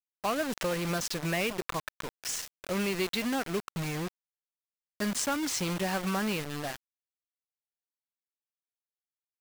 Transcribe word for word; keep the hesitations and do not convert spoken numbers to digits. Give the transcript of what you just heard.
Oliver thought he must have made the pocketbooks, only they did not look new, and some seemed to have money in them.